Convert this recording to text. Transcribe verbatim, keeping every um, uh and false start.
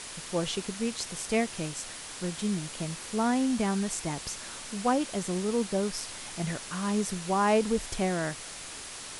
Before she could reach the staircase, Virginia came flying down the steps, white as a little ghost, and her eyes wide with terror.